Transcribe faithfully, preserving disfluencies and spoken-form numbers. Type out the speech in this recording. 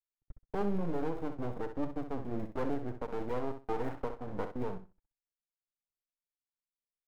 Son numerosos los recursos audiovisuales desarrollados por esta fundación.